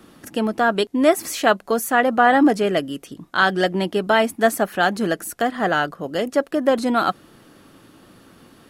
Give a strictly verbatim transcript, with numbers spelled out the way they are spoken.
کے مطابق نصف شب کو ساڑھے بارہ بجے لگی تھی۔ آگ لگنے کے باعث دس افراد جھلس کر ہلاک ہو گئے، جبکہ درجنوں